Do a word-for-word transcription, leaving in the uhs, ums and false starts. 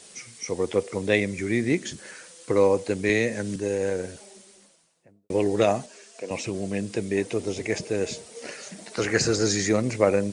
sobretot, com dèiem, jurídics, però també hem de, hem de valorar que en el seu moment també totes aquestes, totes aquestes decisions varen